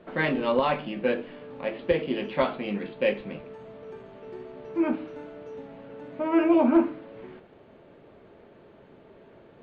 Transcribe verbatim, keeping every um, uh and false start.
friend and I like you, but I expect you to trust me and respect me. Fine, well, huh?